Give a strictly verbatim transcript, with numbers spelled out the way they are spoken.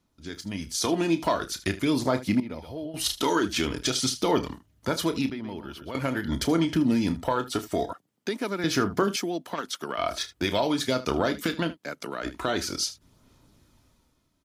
Projects need so many parts, it feels like you need a whole storage unit just to store them. That's what eBay Motors' one hundred twenty-two million parts are for. Think of it as your virtual parts garage. They've always got the right fitment at the right prices.